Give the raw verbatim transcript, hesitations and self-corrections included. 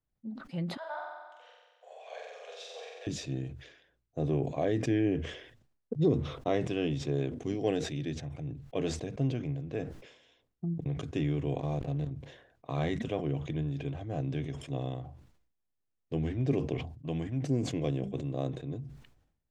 음 괜찮아. 그치. 나도 아이들 아이들을 이제 보육원에서 일을 잠깐 어렸을 때 했던 적이 있는데 음. 음, 그때 이후로 아 나는 아이들하고 엮이는 일은 하면 안 되겠구나. 너무 힘들었더라. 너무 힘든 순간이었거든 나한테는.